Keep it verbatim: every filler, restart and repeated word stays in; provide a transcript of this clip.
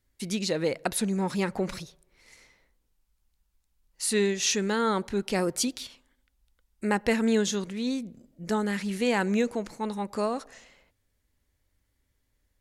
J'ai dit que j'avais absolument rien compris. Ce chemin un peu chaotique m'a permis aujourd'hui d'en arriver à mieux comprendre encore